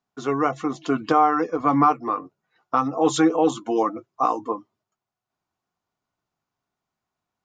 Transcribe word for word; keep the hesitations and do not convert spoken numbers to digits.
is a reference to Diary of a Madman, an Ozzy Osbourne album.